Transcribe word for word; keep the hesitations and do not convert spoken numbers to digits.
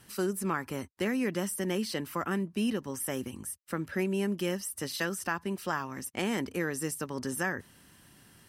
Foods Market. They're your destination for unbeatable savings, from premium gifts to show-stopping flowers and irresistible dessert.